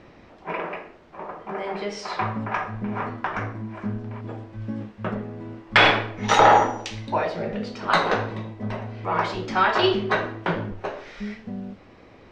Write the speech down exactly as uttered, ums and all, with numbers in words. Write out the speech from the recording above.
And then just always remember to tighten. Righty tighty.